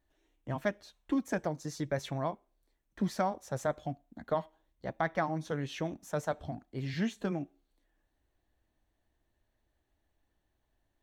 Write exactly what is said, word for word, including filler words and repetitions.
Et en fait, toute cette anticipation-là, tout ça, ça s'apprend, d'accord? Il n'y a pas quarante solutions, ça s'apprend. Et justement,